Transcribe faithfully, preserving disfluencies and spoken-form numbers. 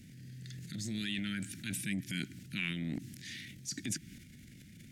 Absolutely. You know, I, th- I think that um, it's, it's